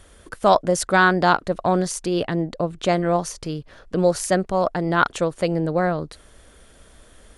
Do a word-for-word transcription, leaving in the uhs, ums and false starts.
thought this grand act of honesty and of generosity the most simple and natural thing in the world.